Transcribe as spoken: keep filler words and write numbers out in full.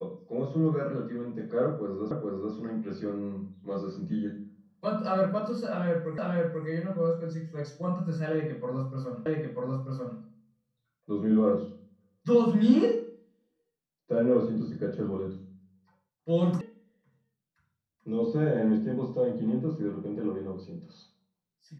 Como es un lugar relativamente caro, pues das, pues das una impresión más decentilla. ¿Cuánto- a ver, ¿cuántos? A ver, porque, a ver, porque yo no conozco el Six Flags. ¿Cuánto te sale de que por dos personas? De que por dos personas. Dos mil varos. ¿Dos mil? Está en novecientos y cacho el boleto. ¿Por qué? No sé, en mis tiempos estaba en quinientos y de repente lo vi en novecientos.